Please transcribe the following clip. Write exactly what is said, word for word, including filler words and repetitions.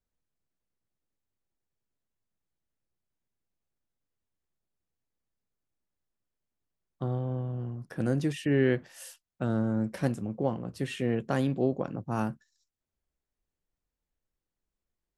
哦，可能就是，嗯、看怎么逛了。就是大英博物馆的话，